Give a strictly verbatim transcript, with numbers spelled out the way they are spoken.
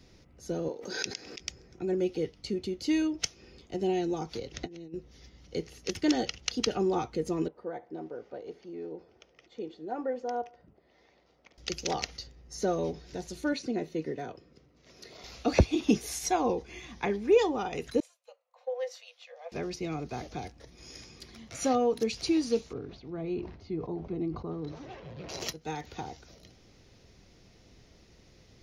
So I'm gonna make it two two two, and then I unlock it, and then it's it's gonna keep it unlocked. It's on the correct number, but if you change the numbers up, it's locked. So that's the first thing I figured out. Okay, so I realized this is the coolest feature I've ever seen on a backpack. So there's two zippers, right, to open and close the backpack.